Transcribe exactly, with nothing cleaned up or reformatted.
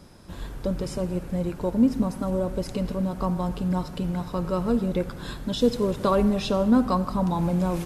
Տնտեսագետների կողմից, մասնավորապես Կենտրոնական բանկի նախկին նախագահը երեկ նշեց, որ տարիներ շարունակ անգամ ամենա